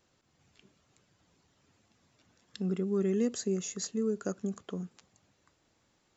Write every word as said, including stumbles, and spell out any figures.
григорий лепс я счастливый как никто